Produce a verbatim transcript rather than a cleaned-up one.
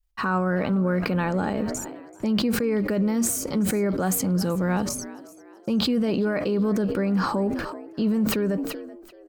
power, and work in our lives. Thank you for your goodness and for your blessings over us. Thank you that you are able to bring hope even through the th-